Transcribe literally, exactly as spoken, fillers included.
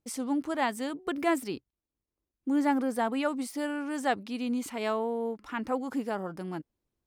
सुबुंफोरा जोबोद गाज्रि। मोजां रोजाबैयाव बिसोर रोजाबगिरिनि सायाव फानथाव गोखै गारहरदोंमोन।